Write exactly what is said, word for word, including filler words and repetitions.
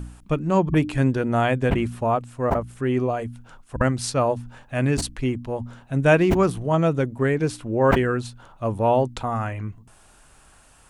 But nobody can deny that he fought for a free life for himself and his people, and that he was one of the greatest warriors of all time.